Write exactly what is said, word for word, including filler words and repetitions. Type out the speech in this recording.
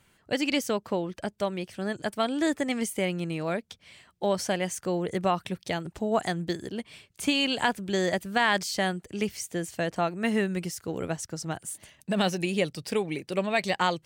Och jag tycker det är så coolt att de gick från en, att vara en liten investering i New York och sälja skor i bakluckan på en bil till att bli ett världskänt livsstilsföretag med hur mycket skor och väskor som helst. Nej, men alltså det är helt otroligt och de har verkligen allt